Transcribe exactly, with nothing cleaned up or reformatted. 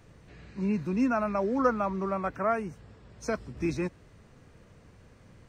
Ny donina na olana amin'olana anankiray tsy ato de zay